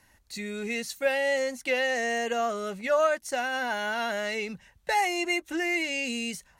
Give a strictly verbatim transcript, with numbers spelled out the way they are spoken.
To his friends, get all of your time. Baby, please,